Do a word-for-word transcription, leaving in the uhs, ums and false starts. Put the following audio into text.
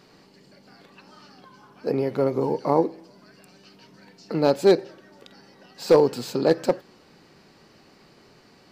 Then you're going to go out, and that's it. So to select a